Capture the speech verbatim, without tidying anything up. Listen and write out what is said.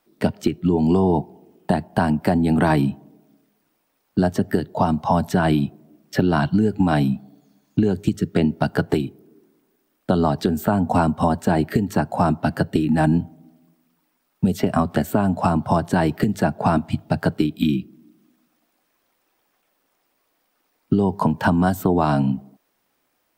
กับจิตลวงโลกแตกต่างกันอย่างไรและจะเกิดความพอใจฉลาดเลือกใหม่เลือกที่จะเป็นปกติตลอดจนสร้างความพอใจขึ้นจากความปกตินั้นไม่ใช่เอาแต่สร้างความพอใจขึ้นจากความผิดปกติอีกโลกของธรรมะสว่าง